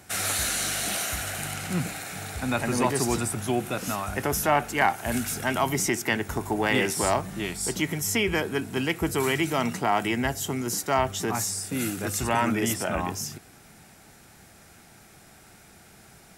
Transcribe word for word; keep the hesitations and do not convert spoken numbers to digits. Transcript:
Mm. And that and risotto just, will just absorb that now. It'll start, yeah, and, and obviously it's going to cook away yes. as well. Yes. But you can see that the, the liquid's already gone cloudy, and that's from the starch that's, I see. that's, that's around the asparagus. Now.